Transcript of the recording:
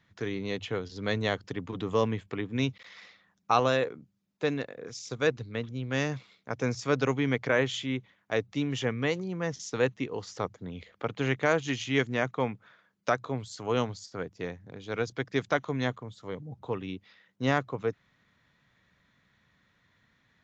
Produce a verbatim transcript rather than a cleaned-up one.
ktorí niečo zmenia, ktorí budú veľmi vplyvní, ale ten svet meníme a ten svet robíme krajší aj tým, že meníme svety ostatných, pretože každý žije v nejakom takom svojom svete, že respektíve v takom nejakom svojom okolí, nejako veci